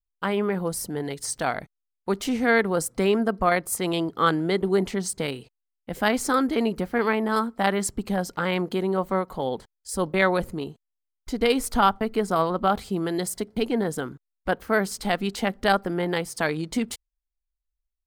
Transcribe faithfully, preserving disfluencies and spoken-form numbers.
I am your host, Midnight Star. What you heard was Dame the Bard singing On Midwinter's Day. If I sound any different right now, that is because I am getting over a cold, so bear with me. Today's topic is all about humanistic paganism. But first, have you checked out the Midnight Star YouTube channel?